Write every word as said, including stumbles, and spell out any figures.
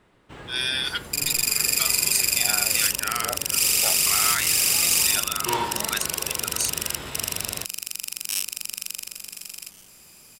É, recomendo, caso você queira viajar pra praia, conhecer ela mais bonita da sua.